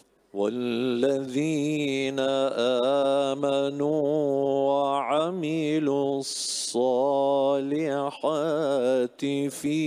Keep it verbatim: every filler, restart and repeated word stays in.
والذين آمنوا وعملوا الصالحات في